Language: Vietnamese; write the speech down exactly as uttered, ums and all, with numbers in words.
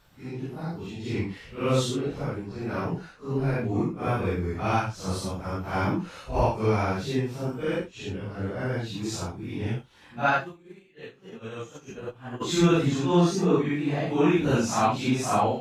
Kênh thứ phát của chương trình là số điện thoại đường dây nóng không hai bốn ba bảy bảy ba sáu sáu tám tám hoặc là trên fanpage chuyển động Hà Nội ép em chín mươi sáu quý vị nhé. Và thưa quý vị, để có thể mở đầu cho chuyển động Hà Nội trưa thì chúng tôi xin mời quý vị hãy cố định tần sáu chín sáu.